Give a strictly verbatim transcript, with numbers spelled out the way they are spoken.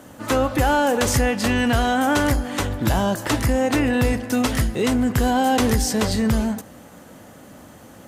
तो प्यार सजना लाख कर ले तू इनकार सजना।